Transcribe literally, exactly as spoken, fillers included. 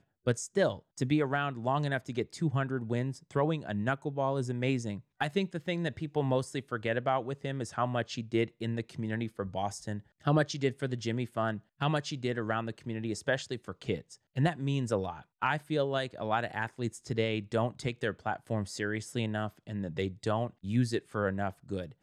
But still, to be around long enough to get two hundred wins, throwing a knuckleball is amazing. I think the thing that people mostly forget about with him is how much he did in the community for Boston, how much he did for the Jimmy Fund, how much he did around the community, especially for kids. And that means a lot. I feel like a lot of athletes today don't take their platform seriously enough and that they don't use it for enough good.